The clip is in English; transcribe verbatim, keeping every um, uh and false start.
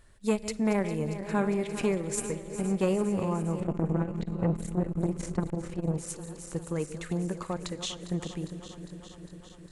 Yet Marian hurried fearlessly and gaily on over the road and through the great stubble fields that lay between the cottage and the beach.